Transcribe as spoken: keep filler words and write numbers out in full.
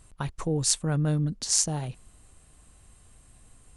I pause for a moment to say.